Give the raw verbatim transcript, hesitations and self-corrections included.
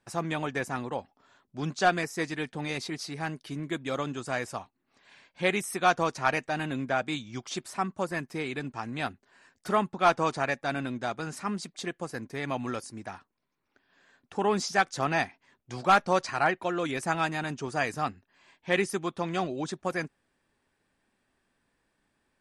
다섯 명을 대상으로 문자 메시지를 통해 실시한 긴급 여론조사에서 해리스가 더 잘했다는 응답이 육십삼 퍼센트에 이른 반면 트럼프가 더 잘했다는 응답은 삼십칠 퍼센트에 머물렀습니다. 토론 시작 전에 누가 더 잘할 걸로 예상하냐는 조사에선 해리스 부통령 오십 퍼센트